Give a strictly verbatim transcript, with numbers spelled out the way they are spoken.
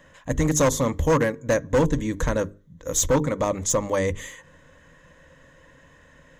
I think it's also important that both of you kind of uh, spoken about in some way